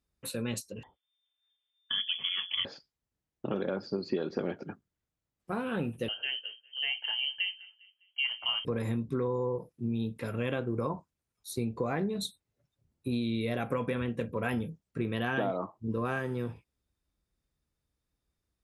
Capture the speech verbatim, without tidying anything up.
semestre. En realidad eso sí, el semestre. Ah, interesante. Por ejemplo, mi carrera duró cinco años y era propiamente por año. Primer año, Claro. segundo año.